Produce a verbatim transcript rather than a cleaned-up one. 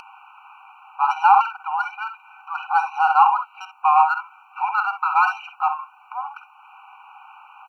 Marianne bedeutet durch einen herausziehbaren, vorneren Bereich am Punkt